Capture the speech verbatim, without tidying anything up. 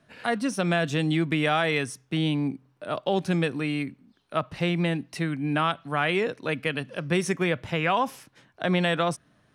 I just imagine U B I as being uh, ultimately a payment to not riot, like a, a, basically a payoff. I mean, I'd also